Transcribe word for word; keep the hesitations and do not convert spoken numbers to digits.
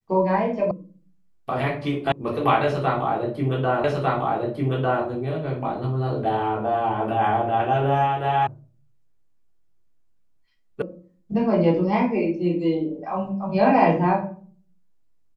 cô gái cho Bài hát chim à, mà cái bài đó sao ta, bài là chim ngân đa, cái sao ta, bài là chim ngân đa, tôi nhớ cái bài nó là đà đà đà đà đà đà đà. nếu mà giờ tôi hát thì thì thì ông ông nhớ là sao?